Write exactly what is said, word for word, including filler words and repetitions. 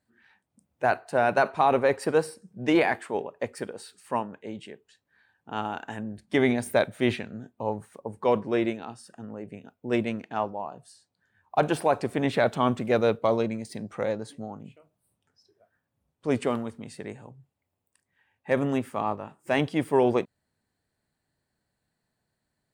that uh, that part of Exodus, the actual Exodus from Egypt, uh, and giving us that vision of, of God leading us and leading, leading our lives. I'd just like to finish our time together by leading us in prayer this morning. Please join with me, City Hill. Heavenly Father, thank you for all that